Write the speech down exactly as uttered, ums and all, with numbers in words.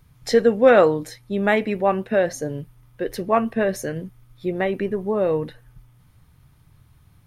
To the world you may be one person, but to one person you may be the world.